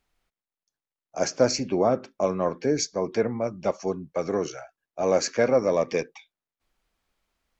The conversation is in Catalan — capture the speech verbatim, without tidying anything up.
Està situat al nord-est del terme de Fontpedrosa, a l'esquerra de la Tet.